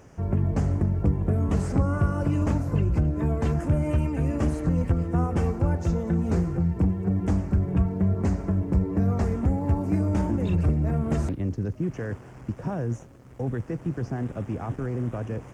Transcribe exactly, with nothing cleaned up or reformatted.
Into the future, because over fifty percent of the operating budget